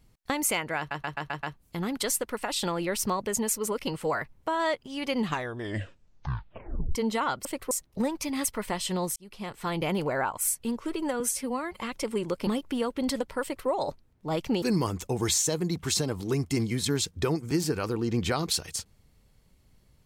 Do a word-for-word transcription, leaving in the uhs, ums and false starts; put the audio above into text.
I'm Sandra, and I'm just the professional your small business was looking for. But you didn't hire me. In jobs, LinkedIn has professionals you can't find anywhere else, including those who aren't actively looking, might be open to the perfect role, like me. In a month, over seventy percent of LinkedIn users don't visit other leading job sites.